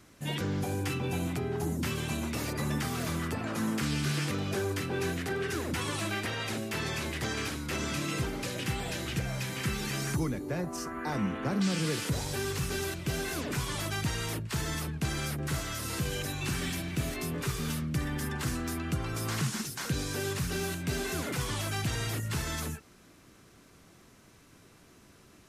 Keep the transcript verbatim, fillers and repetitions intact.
Connectats amb Carme Reversa.